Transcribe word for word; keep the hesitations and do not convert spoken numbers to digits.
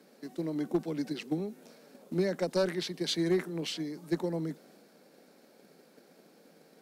του νομικού πολιτισμού, μια κατάργηση και συρρίκνωση δικονομικού